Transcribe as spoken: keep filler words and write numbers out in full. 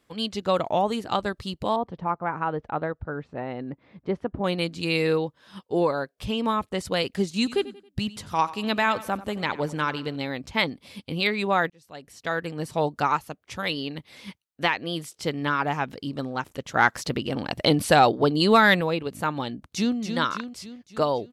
need to go to all these other people to talk about how this other person disappointed you or came off this way, because you could be talking about something that was not even their intent. And here you are just like starting this whole gossip train that needs to not have even left the tracks to begin with. And so when you are annoyed with someone, do not go